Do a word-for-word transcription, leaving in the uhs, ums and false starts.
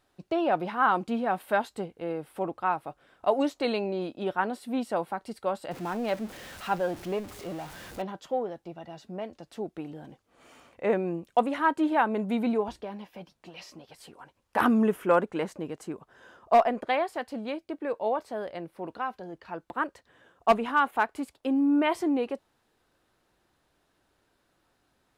idéer, vi har om de her første øh, fotografer. Og udstillingen i, i Randers viser jo faktisk også, at mange af dem har været glemt, eller man har troet, at det var deres mand, der tog billederne. Øhm, og vi har de her, men vi vil jo også gerne have fat i glasnegativerne. Gamle, flotte glasnegativer. Og Andreas atelier, det blev overtaget af en fotograf, der hed Karl Brandt. Og vi har faktisk en masse negativer.